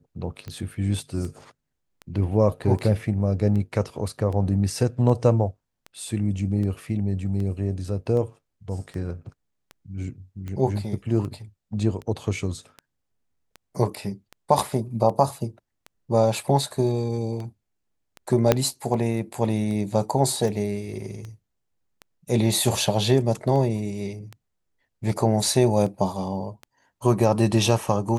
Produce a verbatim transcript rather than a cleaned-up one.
Donc, il suffit juste de, de voir que, Ok. qu'un film a gagné quatre Oscars en deux mille sept, notamment celui du meilleur film et du meilleur réalisateur. Donc, euh, je, je- je ne Ok, peux plus ok, dire autre chose. ok. Parfait, bah parfait. Bah je pense que, que ma liste pour les, pour les vacances, elle est, elle est surchargée maintenant et je vais commencer ouais, par euh, regarder déjà Fargo.